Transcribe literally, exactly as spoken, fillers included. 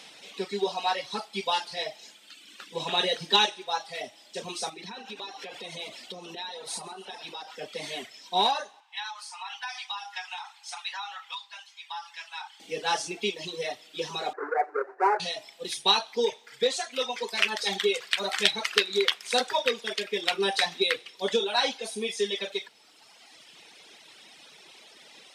क्योंकि वो हमारे हक की बात है, वो हमारे अधिकार की बात है। जब हम संविधान की बात करते हैं तो हम न्याय और समानता की बात करते हैं, और न्याय और समानता की बात करना, संविधान और लोकतंत्र की बात करना, ये राजनीति नहीं है, ये हमारा बुनियादी अधिकार है। और इस बात को बेशक लोगों को करना चाहिए और अपने हक के लिए सड़कों पर उतर करके लड़ना चाहिए। और जो लड़ाई कश्मीर से लेकर के